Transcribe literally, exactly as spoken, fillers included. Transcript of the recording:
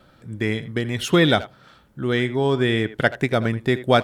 de Venezuela, luego de prácticamente cuatro